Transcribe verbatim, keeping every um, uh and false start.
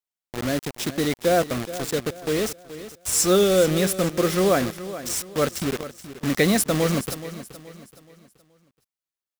понимаете, четыре ка, там, шестьдесят эф пи эс с местом проживания, с квартиры. Наконец-то можно посмотреть.